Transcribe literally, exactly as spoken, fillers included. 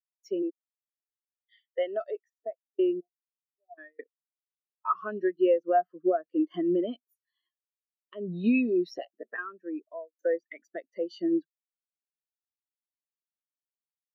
expecting, they're not expecting, you know, a hundred years worth of work in ten minutes. And you set the boundary of those expectations.